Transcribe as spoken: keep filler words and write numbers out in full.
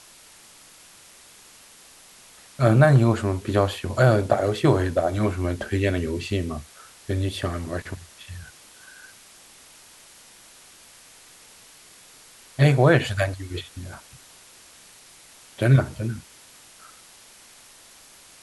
呃，那你有什么比较喜欢？哎呀，打游戏我也打，你有什么推荐的游戏吗？就你喜欢玩什么游戏？哎，我也是单机游戏啊，真的真的。